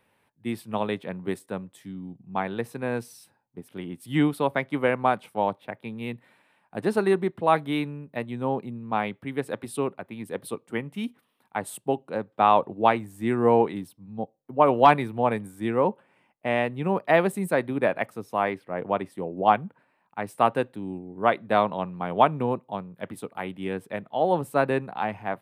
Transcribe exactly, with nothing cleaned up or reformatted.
this knowledge and wisdom to my listeners. Basically, it's you. So thank you very much for checking in. Uh, just a little bit plug in. And you know, in my previous episode, I think it's episode twenty, I spoke about why zero is more, why one is more than zero. And you know, ever since I do that exercise, right, what is your one? I started to write down on my OneNote on episode ideas, and all of a sudden I have